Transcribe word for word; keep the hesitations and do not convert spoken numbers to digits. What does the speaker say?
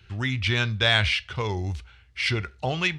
regen dash cove should only